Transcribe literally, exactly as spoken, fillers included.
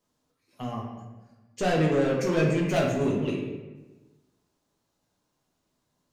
啊，在这个志愿军战俘营里。